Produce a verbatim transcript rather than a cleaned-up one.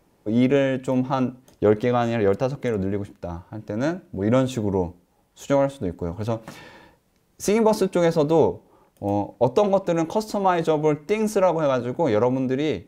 일을 좀 한 열 개가 아니라 열다섯 개로 늘리고 싶다 할 때는 뭐 이런 식으로 수정할 수도 있고요. 그래서 싱잉버스 쪽에서도 어, 어떤 것들은 커스터마이저블 things라고 해가지고 여러분들이